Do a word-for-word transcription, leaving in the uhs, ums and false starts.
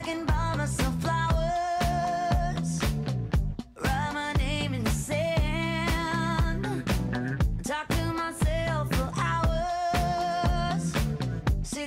can buy myself flowers, write my name in the sand, talk to myself for hours.